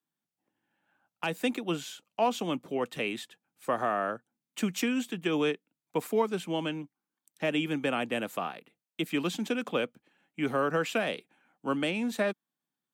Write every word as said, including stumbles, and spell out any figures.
I think it was also in poor taste for her to choose to do it before this woman had even been identified. If you listen to the clip, you heard her say, remains have